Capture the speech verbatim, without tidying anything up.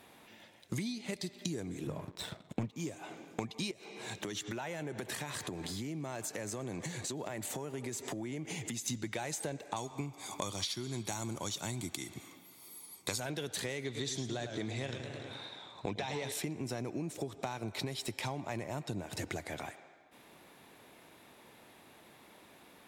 Wie hättet ihr, Milord, und ihr, und ihr, durch bleierne Betrachtung jemals ersonnen, so ein feuriges Poem, wie es die begeisternden Augen eurer schönen Damen euch eingegeben? Das andere träge Wissen bleibt dem Herrn, und daher finden seine unfruchtbaren Knechte kaum eine Ernte nach der Plackerei.